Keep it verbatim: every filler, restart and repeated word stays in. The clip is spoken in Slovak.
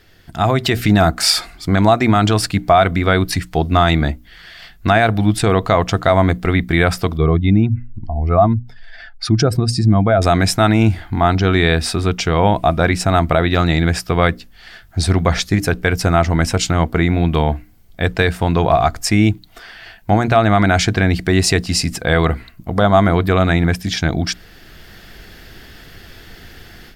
Ahojte Finax, sme mladý manželský pár bývajúci v podnájme. Na jar budúceho roka očakávame prvý prírastok do rodiny, blahoželám. V súčasnosti sme obaja zamestnaní, manžel je es zet č o a darí sa nám pravidelne investovať zhruba štyridsať percent nášho mesačného príjmu do é té ef fondov a akcií. Momentálne máme našetrených päťdesiat tisíc eur. Obaja máme oddelené investičné účty.